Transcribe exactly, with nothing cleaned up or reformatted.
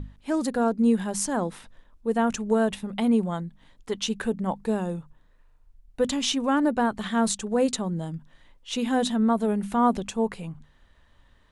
Hildegard knew herself, without a word from anyone, that she could not go. But as she ran about the house to wait on them, she heard her mother and father talking.